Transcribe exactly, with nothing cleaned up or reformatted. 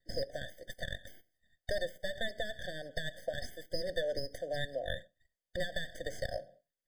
to our success. Go to specrite dot com backslash sustainability to learn more. Now back to the show.